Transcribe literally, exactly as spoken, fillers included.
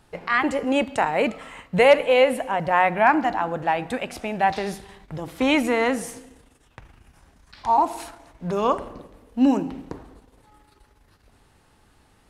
and neap tide, there is a diagram that I would like to explain, that is the phases of the moon.